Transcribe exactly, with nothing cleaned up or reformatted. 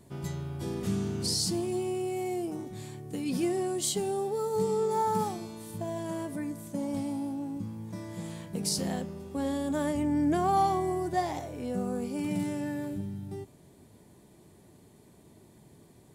Seeing the usual of everything, except when I know that you're here.